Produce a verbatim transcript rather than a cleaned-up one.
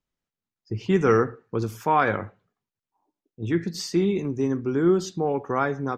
The heather was afire, and you could see in the blue smoke rising up